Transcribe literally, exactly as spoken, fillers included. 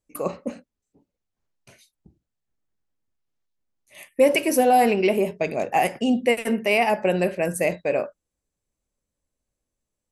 Fíjate que solo del inglés y español. Ah, intenté aprender francés, pero